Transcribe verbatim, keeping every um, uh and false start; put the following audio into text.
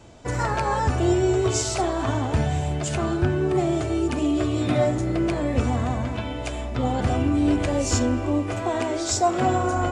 心不开